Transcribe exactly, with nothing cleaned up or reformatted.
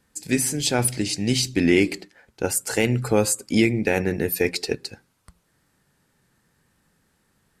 Es ist wissenschaftlich nicht belegt, dass Trennkost irgendeinen Effekt hätte.